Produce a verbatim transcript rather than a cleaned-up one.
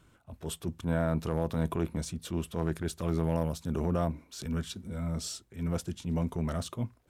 A postupně trvalo to několik měsíců, z toho vykrystalizovala vlastně dohoda s, investi- s investiční bankou Merasco,